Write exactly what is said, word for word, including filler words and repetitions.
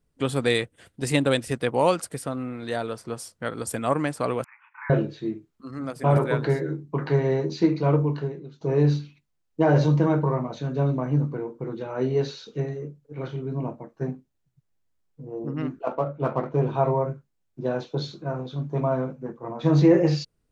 incluso de, de ciento veintisiete volts, que son ya los, los, los enormes o algo así. Real, sí. Ujú, los Claro, industriales. porque, porque, sí, claro, porque ustedes, ya es un tema de programación, ya me imagino, pero, pero ya ahí es eh, resolviendo la parte, eh, Ujú. la, pa- la parte del hardware, ya después ya es un tema de, de programación. Sí, es,